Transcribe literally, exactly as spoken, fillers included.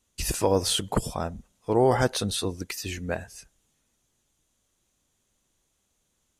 Mi teffɣeḍ seg uxxam, ṛuḥ ad tenseḍ deg tejmaɛt.